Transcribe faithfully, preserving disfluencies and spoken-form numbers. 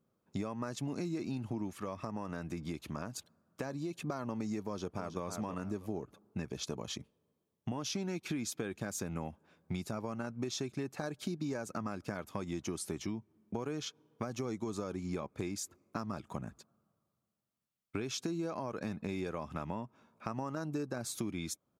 یا مجموعه این حروف را همانند یک متن در یک برنامه واژه پرداز مانند ورد نوشته باشیم. ماشین کریسپر کس نه می تواند به شکل ترکیبی از عملکردهای جستجو، برش و جایگذاری یا پیست عمل کند. رشته آر ان ای راهنما همانند دستوری است